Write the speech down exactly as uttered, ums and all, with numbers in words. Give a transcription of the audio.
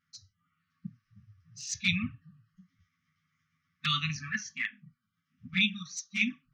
skim. The other is known as scan. When you do skim,